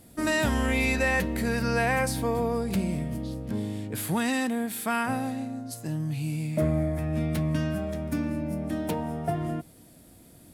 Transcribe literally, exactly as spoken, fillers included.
Memory that could last for years if winter finds them here.